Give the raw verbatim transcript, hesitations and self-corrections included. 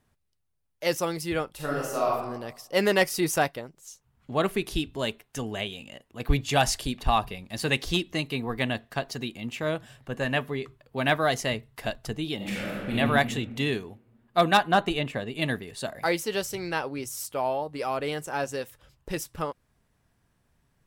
as long as you don't turn, turn us off in the next in the next few seconds. What if we keep, like, delaying it? Like, we just keep talking. And so they keep thinking we're going to cut to the intro, but then every, whenever I say cut to the intro, we never actually do. Oh, not not the intro, the interview, sorry. Are you suggesting that we stall the audience as if postpone...